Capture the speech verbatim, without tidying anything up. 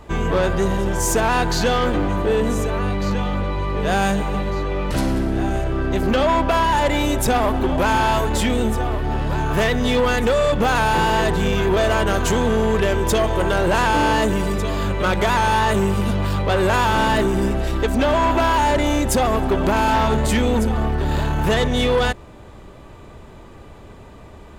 But this action is that if nobody talk about you, then you are nobody. Well, I'm not true, them talking a lie, my guy, well lie. If nobody talk about you, then you are